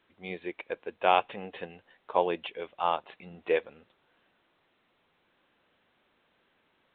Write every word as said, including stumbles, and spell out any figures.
music at the Dartington College of Arts in Devon.